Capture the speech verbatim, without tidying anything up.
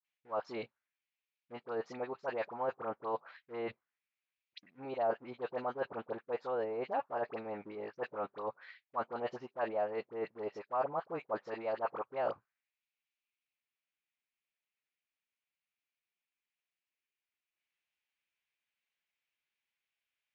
o así. Entonces sí me gustaría como de pronto eh, mirar y yo te mando de pronto el peso de ella para que me envíes de pronto cuánto necesitaría de, de, de ese fármaco y cuál sería el apropiado.